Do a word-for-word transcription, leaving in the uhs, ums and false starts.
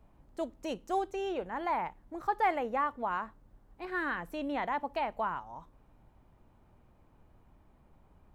จุกจิกจู้จี้อยู่นั่นแหละมึงเข้าใจอะไรยากวะไอ้ห่าซีเนียร์ได้เพราะแก่กว่าหรอ